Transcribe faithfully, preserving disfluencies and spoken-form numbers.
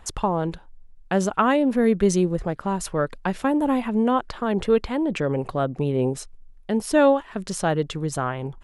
Pond. As I am very busy with my classwork, I find that I have not time to attend the German club meetings, and so have decided to resign.